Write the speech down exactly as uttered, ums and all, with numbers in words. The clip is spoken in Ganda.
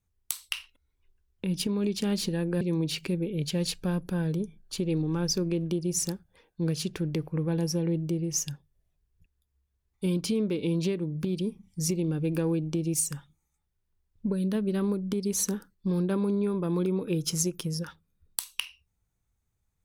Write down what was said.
Ekimuli kya kiragala kiri mu kikebe ekya kipaapaali kiri mu maaso g'eddirisa nga kitudde ku lubalaza lw'eddirisa. Entimbe enjeru bbiri ziri mabega w'eddirisa. Bwe ndabira mu ddirisa, munda mu nnyumba mulimu ekizikiza.